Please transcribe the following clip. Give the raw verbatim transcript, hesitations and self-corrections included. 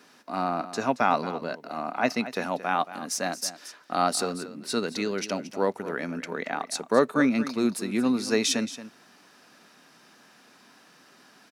uh, to help out a little bit. Uh, I think to help out in a sense, uh, so that, so that dealers don't broker their inventory out. So brokering includes the utilization